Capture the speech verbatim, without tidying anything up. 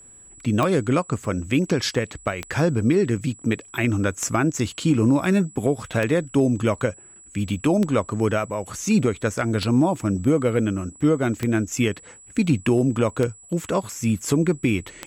Die neue Glocke von Winkelstedt bei Kalbemilde wiegt mit hundertzwanzig Kilo nur einen Bruchteil der Domglocke. Wie die Domglocke wurde aber auch sie durch das Engagement von Bürgerinnen und Bürgern finanziert. Wie die Domglocke ruft auch sie zum Gebet.